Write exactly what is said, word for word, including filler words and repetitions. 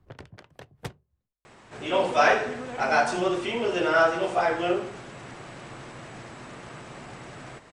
He don't fight. I got two other females in the house. He don't fight with them.